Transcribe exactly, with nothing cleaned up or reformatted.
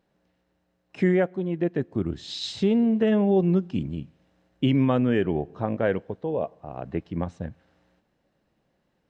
旧約に出てくる神殿を抜きにインマヌエルを考えることはできません。